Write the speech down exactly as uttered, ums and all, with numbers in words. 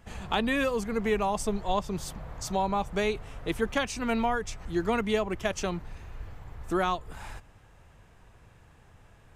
I knew it was going to be an awesome, awesome smallmouth bait. If you're catching them in March, you're going to be able to catch them throughout